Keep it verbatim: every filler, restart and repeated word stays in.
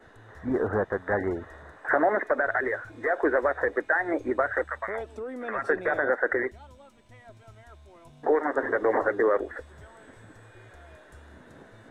І гэта далей. Шановны спадар Олег, дзякуй за вашае пытанне і вашае прапановы. двадцать пятого сакавіка кожнага свядомага беларуса.